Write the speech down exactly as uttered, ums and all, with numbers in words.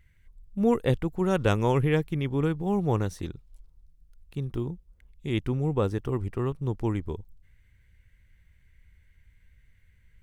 মোৰ এটুকুৰা ডাঙৰ হীৰা কিনিবলৈ বৰ মন আছিল কিন্তু এইটো মোৰ বাজেটৰ ভিতৰত নপৰিব।